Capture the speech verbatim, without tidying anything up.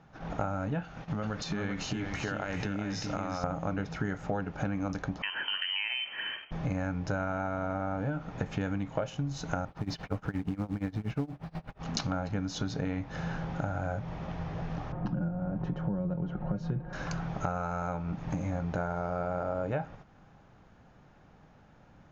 Uh, yeah, remember to remember keep to your keep I Ds, your I Ds uh, uh, under three or four depending on the complaint. And uh, yeah, if you have any questions, uh, please feel free to email me as usual. Uh, again, this was a uh, uh, tutorial that was requested. Um, and uh, yeah.